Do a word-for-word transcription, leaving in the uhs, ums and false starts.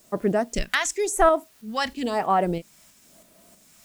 more productive. Ask yourself, what can I automate?